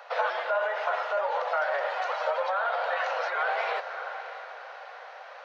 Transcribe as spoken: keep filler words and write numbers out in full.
में अक्सर होता है